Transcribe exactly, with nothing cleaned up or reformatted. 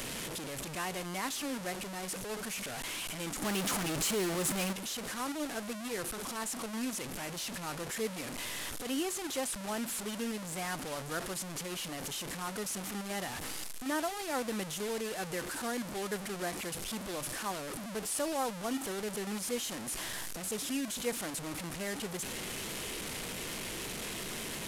to guide a nationally recognized orchestra, and in twenty twenty-two was named Chicagoan of the Year for Classical Music by the Chicago Tribune. But he isn't just one fleeting example of representation at the Chicago Sinfonietta. Not only are the majority of their current board of directors people of color, but so are one-third of their musicians. That's a huge difference when compared to the